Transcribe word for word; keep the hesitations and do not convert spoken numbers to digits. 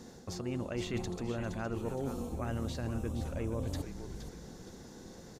مواصلين، وأي شيء تكتبوا لنا في هذا الجروب، وأهلا وسهلا بكم في أي وقت.